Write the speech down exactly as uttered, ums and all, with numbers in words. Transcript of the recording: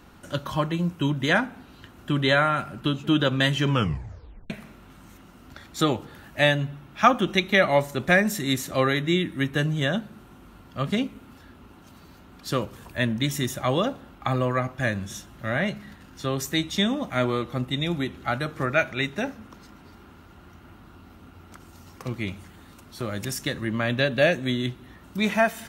according to their to their to, to the measurement. So, and how to take care of the pants is already written here. Okay. So, and this is our Alora pants. Alright. So stay tuned. I will continue with other product later. Okay. So I just get reminded that we we have